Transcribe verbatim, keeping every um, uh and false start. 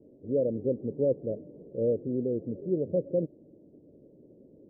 زيارة ما زالت متواصلة في ولاية مسير وخاصة